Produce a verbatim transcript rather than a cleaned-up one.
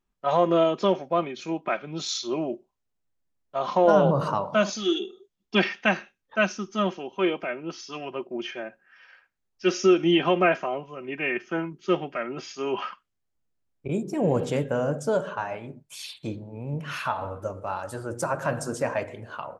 然后呢，政府帮你出百分之十五，然那么后但好。是对，但但是政府会有百分之十五的股权，就是你以后卖房子，你得分政府百分之十五。诶，这样我觉得这还挺好的吧，就是乍看之下还挺好。